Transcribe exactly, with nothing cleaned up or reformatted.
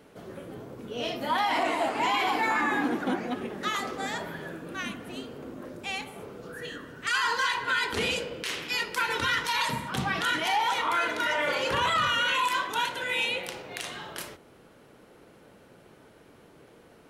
Yeah, it does. Yeah. I love my D S T. I like my D in front of my S. All right, my S in front of my T. Hi, one, three.